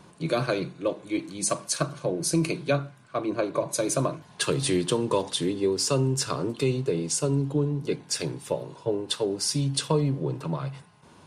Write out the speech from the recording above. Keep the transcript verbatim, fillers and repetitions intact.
而家係六月二十七號星期一，下面係國際新聞。隨住中國主要生產基地新冠疫情防控措施趨緩同埋